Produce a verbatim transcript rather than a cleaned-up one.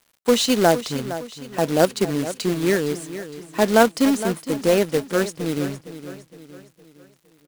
For she loved him, had loved him these two years, had loved him since the day of their first meeting.